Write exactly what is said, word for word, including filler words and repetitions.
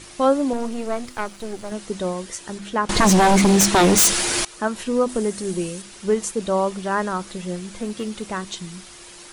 Furthermore, he went up to one of the dogs and flapped his wings in his face and flew up a little way, whilst the dog ran after him, thinking to catch him.